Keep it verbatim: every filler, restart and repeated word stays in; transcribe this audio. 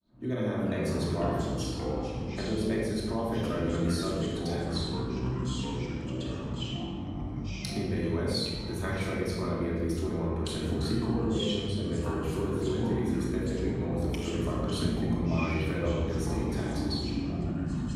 You're going to have an excess profit. Those excess profits are usually subject to tax. In the U S, the tax rate is going to be at least twenty-one percent for C corporations, and then for two entities, it's definitely north of thirty-five percent for combined federal and state taxes.